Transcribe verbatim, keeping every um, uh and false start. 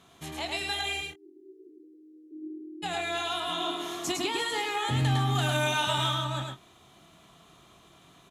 Everybody together on the world.